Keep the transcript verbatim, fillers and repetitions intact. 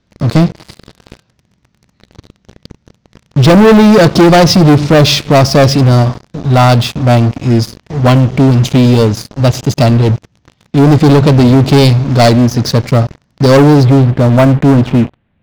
Okay. Generally, a K Y C refresh process in a large bank is one, two, and three years. That's the standard. Even if you look at the U K guidance, et cetera, they always use between one, two, and three.